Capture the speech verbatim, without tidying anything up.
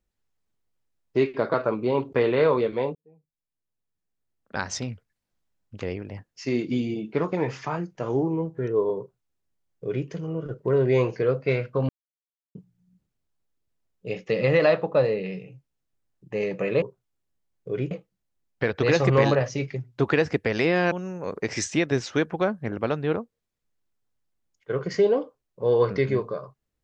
Sí, Kaká también, Pelé, obviamente. Ah, sí, increíble. Sí, y creo que me falta uno, pero ahorita no lo recuerdo bien. Creo que es como, este, es de la época de, de Pelé, ahorita, Pero ¿tú de crees esos que Pel- nombres así que ¿tú crees que Pelea aún existía desde su época, el Balón de Oro? creo que sí, ¿no? O estoy Mm, equivocado.